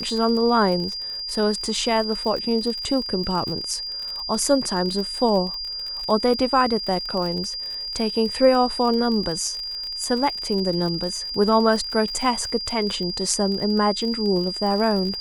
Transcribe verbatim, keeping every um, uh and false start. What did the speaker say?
on the lines so as to share the fortunes of two compartments, or sometimes of four, or they divided their coins, taking three or four numbers, selecting the numbers with almost grotesque attention to some imagined rule of their own.